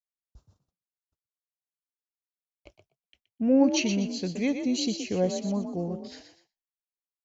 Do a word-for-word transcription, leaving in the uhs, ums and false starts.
мученица две тысячи восьмой год